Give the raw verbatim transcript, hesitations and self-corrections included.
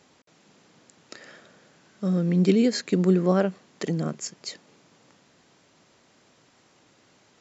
менделеевский бульвар тринадцать